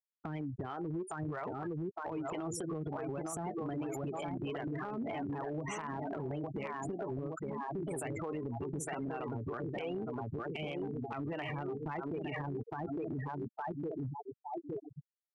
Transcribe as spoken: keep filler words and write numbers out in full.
I'm done with Grow, or you can also go to my website, money with n d dot com, and I will have a link there to the book, because I told you the book is coming out on my birthday, and I'm going to have a five that you have a five that you have a five that you have a five that